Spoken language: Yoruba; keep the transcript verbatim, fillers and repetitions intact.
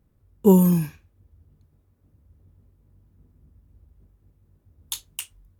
oòrùn.